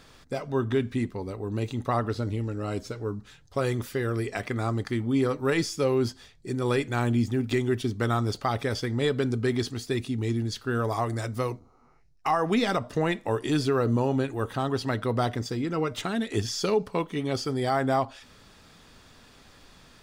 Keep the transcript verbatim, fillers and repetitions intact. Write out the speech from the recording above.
that were good people, that were making progress on human rights, that were playing fairly economically. We erased those in the late nineties. Newt Gingrich has been on this podcast saying may have been the biggest mistake he made in his career, allowing that vote. Are we at a point, or is there a moment where Congress might go back and say, you know what, China is so poking us in the eye now?